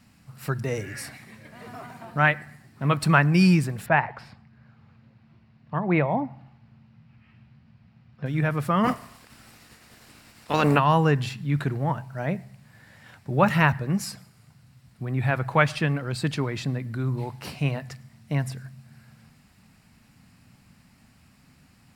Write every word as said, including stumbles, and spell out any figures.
for days, right? I'm up to my knees in facts. Aren't we all? Don't you have a phone? All the knowledge you could want, right? But what happens when you have a question or a situation that Google can't answer?